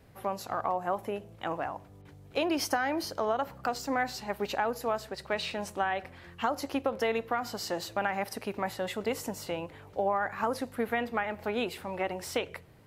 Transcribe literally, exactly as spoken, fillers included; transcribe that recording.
ones are all healthy and well. In these times, a lot of customers have reached out to us with questions like how to keep up daily processes when I have to keep my social distancing, or how to prevent my employees from getting sick.